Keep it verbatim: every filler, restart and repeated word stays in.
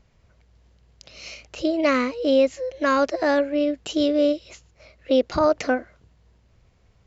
Tina is not a T V reporter.